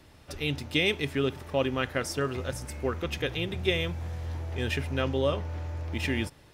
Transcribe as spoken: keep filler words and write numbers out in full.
Ain't Game. If you're looking for quality Minecraft servers with excellent support, go check out Ain't Game in the description down below. Be sure to use